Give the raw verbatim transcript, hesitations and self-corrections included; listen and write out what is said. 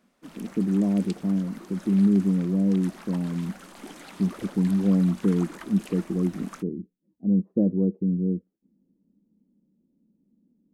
for the larger clients have been moving away from picking one big integrated agency and instead working with